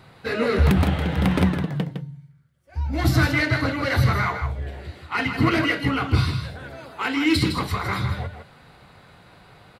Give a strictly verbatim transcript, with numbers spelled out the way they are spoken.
Musa alienda kwa nyumba ya Farao. Alikula vyakula, aliishi kwa Farao.